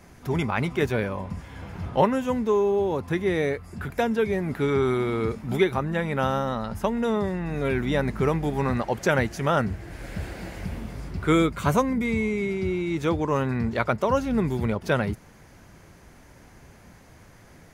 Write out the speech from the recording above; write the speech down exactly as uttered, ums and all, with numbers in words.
돈이 많이 깨져요. 어느 정도 되게 극단적인 그 무게 감량이나 성능을 위한 그런 부분은 없지 않아 있지만 그 가성비적으로는 약간 떨어지는 부분이 없지 않아 있